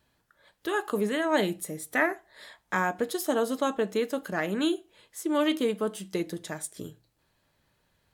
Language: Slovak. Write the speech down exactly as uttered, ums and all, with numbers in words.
To, ako vyzerala jej cesta a prečo sa rozhodla pre tieto krajiny, si môžete vypočuť v tejto časti.